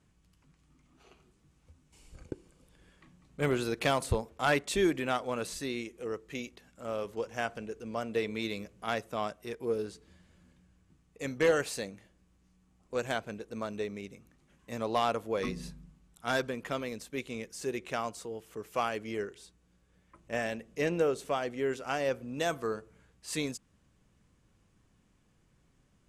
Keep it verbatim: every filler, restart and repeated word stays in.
Members of the council, I too do not want to see a repeat of what happened at the Monday meeting. I thought it was embarrassing what happened at the Monday meeting in a lot of ways. I've been coming and speaking at City Council for five years. And in those five years, I have never seen